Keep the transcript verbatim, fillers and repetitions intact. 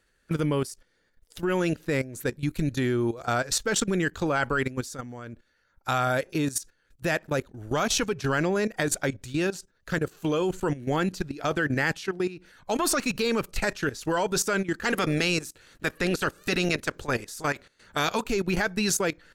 one of the most thrilling things that you can do, uh, especially when you're collaborating with someone, uh, is that like rush of adrenaline as ideas kind of flow from one to the other naturally, almost like a game of Tetris, where all of a sudden you're kind of amazed that things are fitting into place. Like, uh, okay, we have these like